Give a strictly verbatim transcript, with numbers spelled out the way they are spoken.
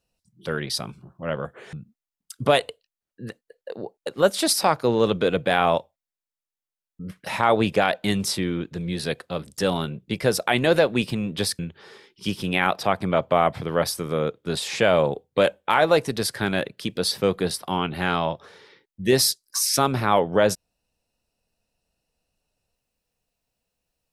thirty some, whatever. But th- let's just talk a little bit about how we got into the music of Dylan, because I know that we can just geeking out talking about Bob for the rest of the this show, but I like to just kind of keep us focused on how this somehow resonates.